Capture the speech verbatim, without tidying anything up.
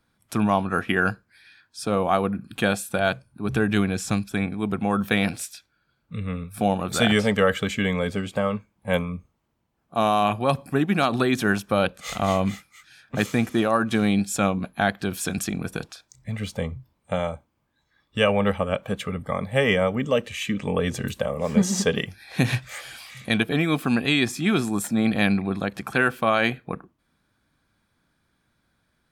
thermometer here. So I would guess that what they're doing is something a little bit more advanced mm-hmm. form of so that. So do you think they're actually shooting lasers down? And uh, well, maybe not lasers, but um, I think they are doing some active sensing with it. Interesting. Uh, yeah, I wonder how that pitch would have gone. Hey, uh, we'd like to shoot lasers down on this city. And if anyone from an A S U is listening and would like to clarify what